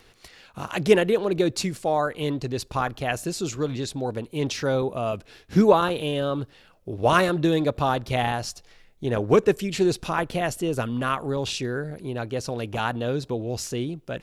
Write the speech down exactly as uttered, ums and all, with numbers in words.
Uh, again, I didn't want to go too far into this podcast. This was really just more of an intro of who I am, why I'm doing a podcast. You know, what the future of this podcast is, I'm not real sure. You know, I guess only God knows, but we'll see. But